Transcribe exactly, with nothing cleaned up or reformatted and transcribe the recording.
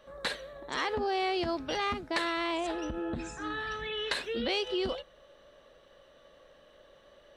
I'd wear your black eyes, big you